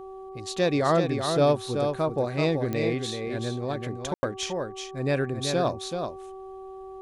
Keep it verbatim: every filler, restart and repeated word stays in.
Instead, he armed himself with a couple of hand grenades and an electric torch and entered himself.